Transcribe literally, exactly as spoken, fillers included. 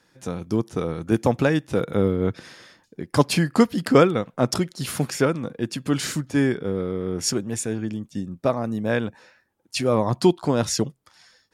d'autres, euh, des templates. Euh, quand tu copies-colles un truc qui fonctionne et tu peux le shooter euh, sur une messagerie LinkedIn par un email, tu vas avoir un taux de conversion